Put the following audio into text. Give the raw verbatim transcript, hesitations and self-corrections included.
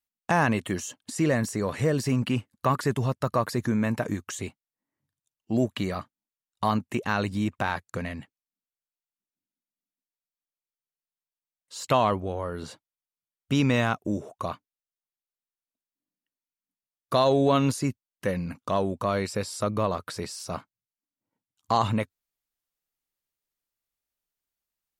Äänitys Silensio Helsinki kaksituhattakaksikymmentäyksi. Lukija Antti L J Pääkkönen. Star Wars. Pimeä uhka. Kauan sitten kaukaisessa galaksissa. Ahne